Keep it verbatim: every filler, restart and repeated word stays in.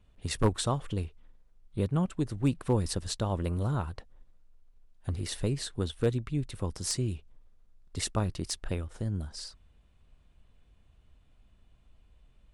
He spoke softly, yet not with the weak voice of a starveling lad, and his face was very beautiful to see, despite its pale thinness.